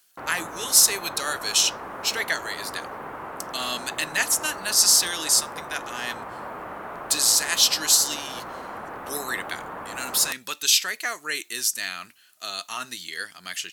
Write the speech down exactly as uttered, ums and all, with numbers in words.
I will say with Darvish, strikeout rate is down. Um, and that's not necessarily something that I'm disastrously worried about. You know what I'm saying? But the strikeout rate is down uh, on the year. I'm actually